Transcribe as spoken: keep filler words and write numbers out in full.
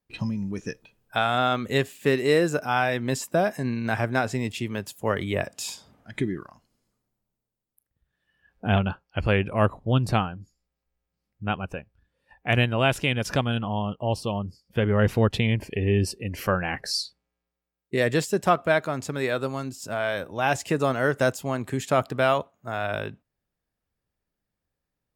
coming with it? Um, if it is, I missed that, and I have not seen achievements for it yet. I could be wrong. I don't know. I played Ark one time. Not my thing. And then the last game that's coming on also on February fourteenth is Infernax. Yeah, just to talk back on some of the other ones, uh, Last Kids on Earth, that's one Kush talked about. Uh,